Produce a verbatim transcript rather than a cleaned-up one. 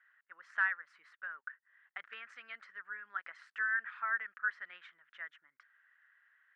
It was Cyrus who spoke, advancing into the room like a stern, hard impersonation of judgment.